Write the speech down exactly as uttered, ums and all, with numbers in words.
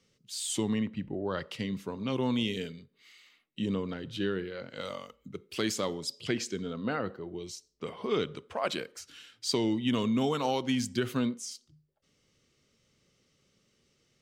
so many people where I came from, not only in, you know, Nigeria, uh, the place I was placed in in America was the hood, the projects. So, you know, knowing all these different